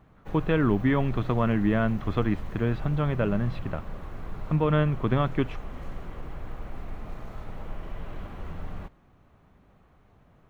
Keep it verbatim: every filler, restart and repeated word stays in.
호텔 로비용 도서관을 위한 도서 리스트를 선정해달라는 식이다. 한 번은 고등학교 축